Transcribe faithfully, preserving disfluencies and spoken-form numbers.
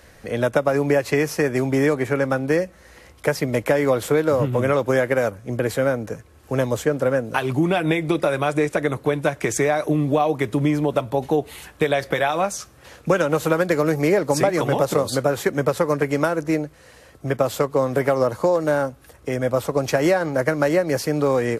En la tapa de un V H S, de un video que yo le mandé, casi me caigo al suelo porque no lo podía creer. Impresionante. Una emoción tremenda. ¿Alguna anécdota, además de esta que nos cuentas, que sea un wow que tú mismo tampoco te la esperabas? Bueno, no solamente con Luis Miguel, con sí, varios me pasó, me pasó. Me pasó con Ricky Martin, me pasó con Ricardo Arjona, eh, me pasó con Chayanne, acá en Miami, haciendo eh,